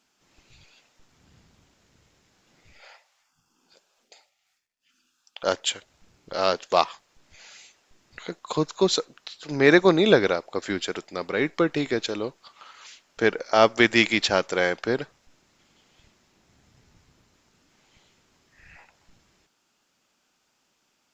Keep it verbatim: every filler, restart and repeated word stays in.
अच्छा। आज वाह। खुद को स... मेरे को नहीं लग रहा आपका फ्यूचर उतना ब्राइट, पर ठीक है चलो। फिर आप विधि की छात्रा हैं फिर?